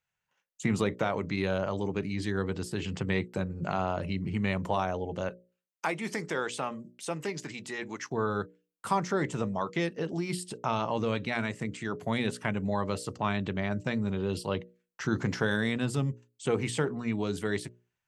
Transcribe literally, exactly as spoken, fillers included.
Seems like that would be a, a little bit easier of a decision to make than uh, he he may imply a little bit. I do think there are some some things that he did which were contrary to the market, at least. Uh, although, again, I think to your point, it's kind of more of a supply and demand thing than it is like true contrarianism. So he certainly was very